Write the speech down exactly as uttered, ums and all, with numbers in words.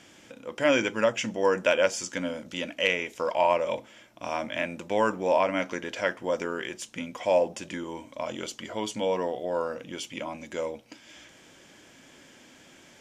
apparently the production board, that S is going to be an A for auto, um, and the board will automatically detect whether it's being called to do uh, U S B host mode or, or U S B on the go.